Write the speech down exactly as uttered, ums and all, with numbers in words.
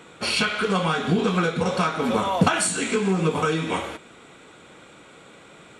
ശക്തമായി ഭൂതങ്ങളെ പുറത്താക്കുമ്പോൾ ഭത്സിക്കുന്നു എന്ന് പറയുമ്പോൾ